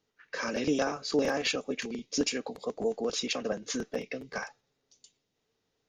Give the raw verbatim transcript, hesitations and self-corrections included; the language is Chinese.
卡雷利亚苏维埃社会主义自治共和国国旗上的文字被更改。